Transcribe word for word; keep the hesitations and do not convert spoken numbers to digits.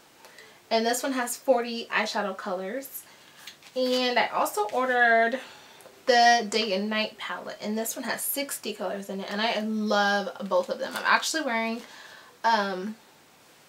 And this one has forty eyeshadow colors. And I also ordered the Day and Night palette, and this one has sixty colors in it, and I love both of them. I'm actually wearing um,